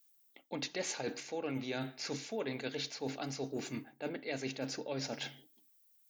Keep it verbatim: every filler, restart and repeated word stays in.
Und deshalb fordern wir, zuvor den Gerichtshof anzurufen, damit er sich dazu äußert.